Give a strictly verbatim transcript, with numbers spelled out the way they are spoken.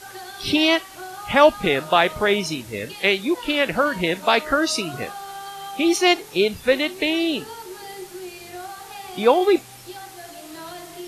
can't help him by praising him, and you can't hurt him by cursing him. He's an infinite being. The only